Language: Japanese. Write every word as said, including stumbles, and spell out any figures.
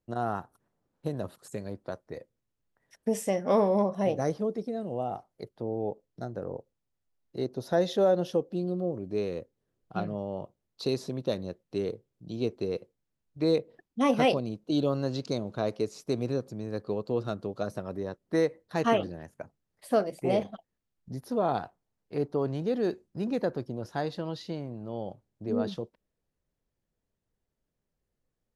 な変な伏線がいっぱいあって。伏線。うんうん、はで、い。代表的なのは、えっと、なんだろう。えっと、最初はあのショッピングモールで、あうん。の、チェイスみたいにやって、逃げて、で、はいはい。過去に行っていろんな事件を解決して、めでたつめでたくお父さんとお母さんが出会って帰ってくるじはい。ゃないですか。そうですね。で、実は、えっと、逃げる、逃げた時の最初のシーンの、では、うん。ショッ